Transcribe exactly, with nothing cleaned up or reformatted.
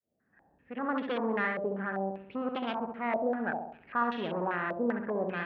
คือถ้ามันเกินเวลาจริงๆทางพี่ก็ต้องรับผิดชอบเรื่องแบบค่าเสียเวลาที่มันเกินมา